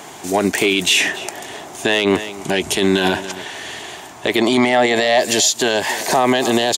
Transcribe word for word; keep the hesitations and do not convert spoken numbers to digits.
one page thing. I can uh, I can email you that. Just uh, comment and ask